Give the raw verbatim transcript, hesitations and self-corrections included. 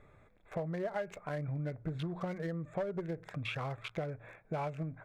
Vor mehr als hundert Besuchern im vollbesetzten Schafstall lasen